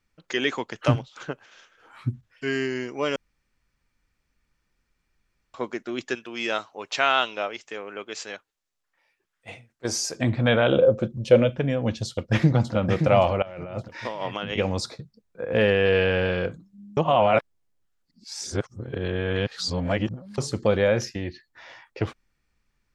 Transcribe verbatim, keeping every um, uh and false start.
Qué lejos que estamos. Eh, bueno, trabajo que tuviste en tu vida, o changa, ¿viste? O lo que sea. Pues en general, eh, pues, yo no he tenido mucha suerte encontrando trabajo, la verdad. No, mal ahí. Digamos que eh, no, ahora se, eh, se podría decir que